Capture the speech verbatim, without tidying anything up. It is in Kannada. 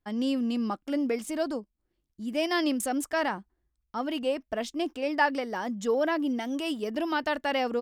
ನೀವ್ ನಿಮ್ ಮಕ್ಳನ್ ಬೆಳ್ಸಿರೋದು? ಇದೇನಾ ನಿಮ್ ಸಂಸ್ಕಾರ? ಅವ್ರಿಗೆ ಪ್ರಶ್ನೆ ಕೇಳ್ದಾಗ್ಲೆಲ್ಲ ಜೋರಾಗಿ ನಂಗೇ ಎದ್ರು ಮಾತಾಡ್ತಾರೆ ಅವ್ರು.